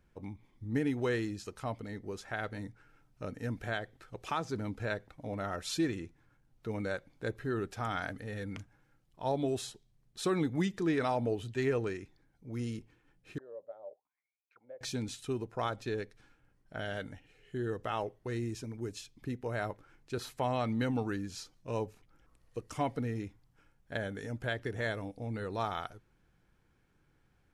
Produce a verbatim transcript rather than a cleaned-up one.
In many ways, the company was having an impact, a positive impact on our city during that, that period of time. And almost, certainly weekly and almost daily, we hear about connections to the project and hear about ways in which people have just fond memories of the company and the impact it had on, on their lives.